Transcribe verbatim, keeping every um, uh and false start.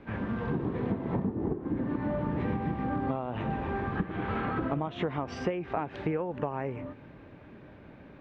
Uh, I'm not sure how safe I feel by